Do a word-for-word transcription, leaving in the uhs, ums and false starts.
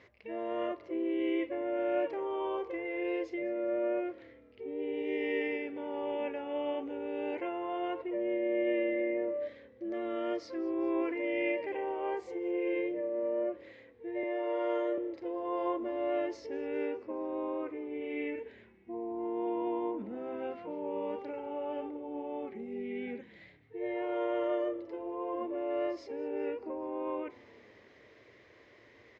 captive dans tes yeux, qui m'a l'âme ravie, d'un sourire gracieux, viens-toi me secourir, ou me faudra mourir, viens-toi me secourir.